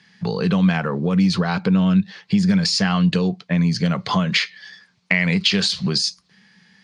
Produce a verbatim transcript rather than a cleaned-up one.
It don't matter what he's rapping on. He's going to sound dope and he's going to punch. And it just was